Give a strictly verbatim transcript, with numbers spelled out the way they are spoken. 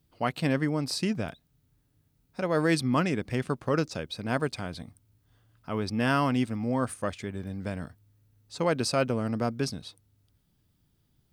Why can't everyone see that? How do I raise money to pay for prototypes and advertising? I was now an even more frustrated inventor, so I decided to learn about business.